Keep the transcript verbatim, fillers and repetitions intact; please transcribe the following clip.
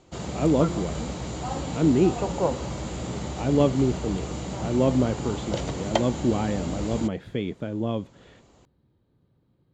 I love who I am. I'm me. I love me for me. I love my personality. I love who I am. I love my faith. I love